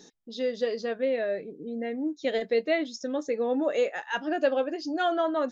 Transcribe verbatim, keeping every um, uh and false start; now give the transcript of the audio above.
Je je j'avais, heu, u une amie qui répétait justement ces grands mots et a après quand elle me répétait, je dis: «Non, non, non».